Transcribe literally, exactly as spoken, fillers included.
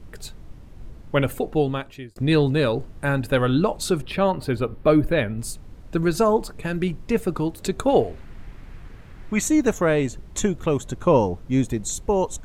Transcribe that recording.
When a football match is nil nil and there are lots of chances at both ends, the result can be difficult to call. We see the phrase "too close to call" used in sports